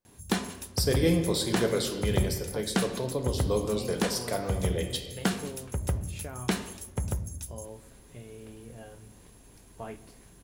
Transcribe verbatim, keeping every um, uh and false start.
Sería imposible resumir en este texto todos los logros del Lescano en el Elche.